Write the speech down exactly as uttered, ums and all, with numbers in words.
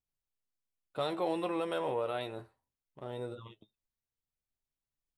Kanka Onur'la Memo var aynı. Aynı devam.